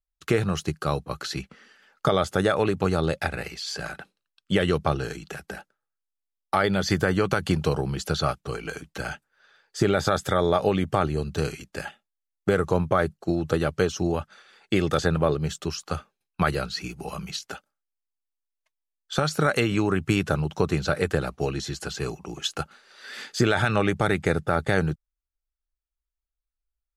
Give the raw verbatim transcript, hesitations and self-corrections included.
kehnosti kaupaksi. Kalastaja oli pojalle äreissään ja jopa löi tätä. Aina sitä jotakin torumista saattoi löytää, sillä Sastralla oli paljon töitä. Verkon paikkuuta ja pesua, iltasen valmistusta, majan siivoamista. Sastra ei juuri piitannut kotinsa eteläpuolisista seuduista, sillä hän oli pari kertaa käynyt